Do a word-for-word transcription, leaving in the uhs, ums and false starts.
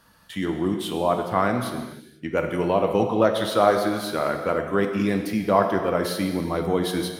to your roots a lot of times. And you've got to do a lot of vocal exercises. Uh, I've got a great E N T doctor that I see when my voice is